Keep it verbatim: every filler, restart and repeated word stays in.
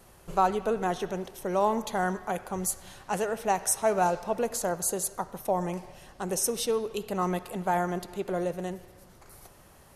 a valuable measurement for long-term outcomes, as it reflects how well public services are performing and the socio-economic environment people are living in.